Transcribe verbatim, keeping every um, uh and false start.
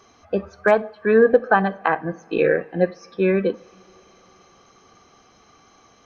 It spread through the planet's atmosphere and obscured its